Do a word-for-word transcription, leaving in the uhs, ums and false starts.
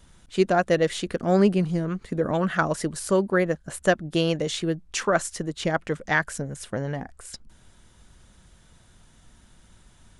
She thought that if she could only get him to their own house, it was so great a step gained that she would trust to the chapter of accidents for the next.